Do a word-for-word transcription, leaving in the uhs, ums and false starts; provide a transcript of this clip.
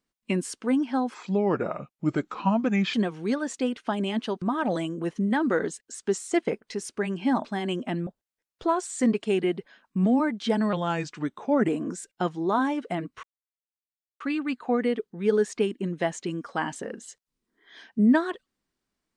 in Spring Hill, Florida, with a combination of real estate financial modeling with numbers specific to Spring Hill planning and plus syndicated, more generalized recordings of live and pre-recorded real estate investing classes. Not